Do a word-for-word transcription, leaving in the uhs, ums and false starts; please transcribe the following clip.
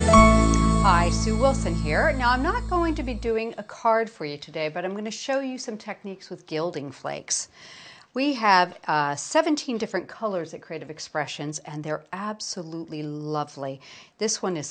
Hi, Sue Wilson here. Now I'm not going to be doing a card for you today, but I'm going to show you some techniques with gilding flakes. We have uh, seventeen different colors at Creative Expressions, and they're absolutely lovely. This one is